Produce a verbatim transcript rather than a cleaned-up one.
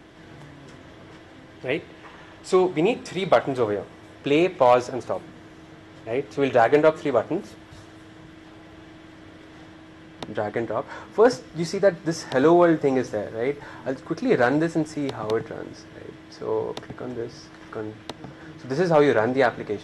right? So we need three buttons over here: play, pause, and stop. Right? So we'll drag and drop three buttons. Drag and drop. First, you see that this hello world thing is there, right? I'll quickly run this and see how it runs. Right? So click on this. Click on. So this is how you run the application.